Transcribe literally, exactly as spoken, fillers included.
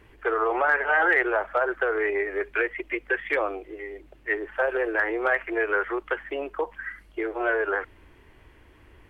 Pero lo más grave es la falta de, de precipitación. Eh, eh, salen las imágenes de la Ruta cinco, que es una de las